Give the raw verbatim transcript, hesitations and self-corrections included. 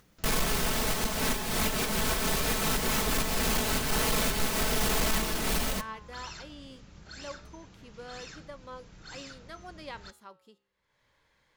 ꯑꯥꯗ ꯑꯩ ꯂꯧꯊꯣꯛꯈꯤꯕꯒꯤꯗꯃꯛ ꯑꯩ ꯅꯪꯉꯣꯟꯗ ꯌꯥꯝꯅ ꯁꯥꯎꯈꯤ꯫